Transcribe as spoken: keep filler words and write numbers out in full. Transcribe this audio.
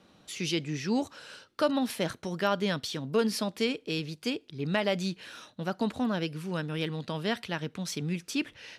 Sujet du jour, comment faire pour garder un pied en bonne santé et éviter les maladies? On va comprendre avec vous, hein, Muriel Montanvert, que la réponse est multiple,